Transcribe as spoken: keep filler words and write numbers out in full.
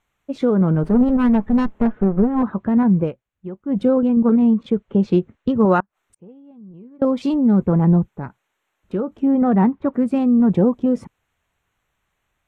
師匠の望みがなくなった不分を儚なんで、翌上元ごねん出家し、以後は、聖円入道親王と名乗った。上級の乱直前の上級さ。